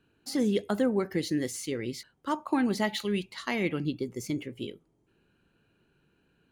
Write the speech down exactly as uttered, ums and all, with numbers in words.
To the other workers in this series, Popcorn was actually retired when he did this interview.